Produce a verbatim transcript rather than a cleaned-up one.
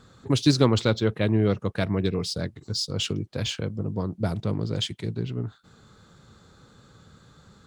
Most izgalmas lehet, hogy akár New York, akár Magyarország összehasonlítása ebben a bántalmazási kérdésben.